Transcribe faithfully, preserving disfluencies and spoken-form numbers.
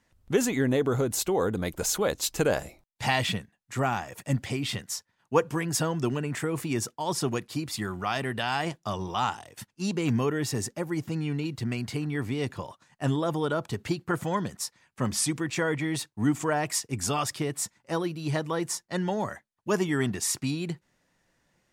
Visit your neighborhood store to make the switch today. Passion, drive, and patience. What brings home the winning trophy is also what keeps your ride or die alive. eBay Motors has everything you need to maintain your vehicle and level it up to peak performance, from superchargers, roof racks, exhaust kits, L E D headlights, and more. Whether you're into speed